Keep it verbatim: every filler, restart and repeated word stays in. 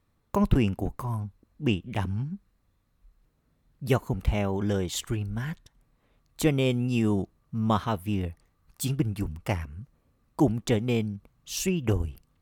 con thuyền của con bị đắm. Do không theo lời Srimad, cho nên nhiều Mahavir, chiến binh dũng cảm, cũng trở nên suy đồi